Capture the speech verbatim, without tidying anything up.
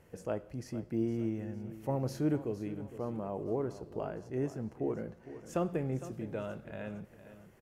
It's like P C B and pharmaceuticals even from our water supplies. It is important. Something needs to be done, and